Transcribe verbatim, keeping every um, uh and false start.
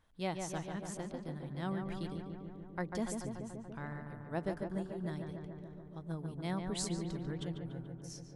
Yes, yes, I have said it, and I now repeat it. Our destinies are irrevocably united, although we now pursue divergent roads.